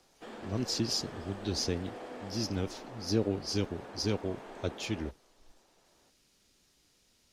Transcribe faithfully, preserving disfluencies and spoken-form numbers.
vingt-six route de Seigne, dix-neuf, zéro zéro zéro à Tulle